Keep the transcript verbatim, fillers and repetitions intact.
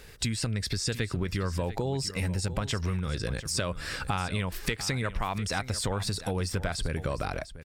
do something specific with your vocals and there's a bunch of room noise in it. So, uh, you know, fixing your problems at the source is always the best way to go about it.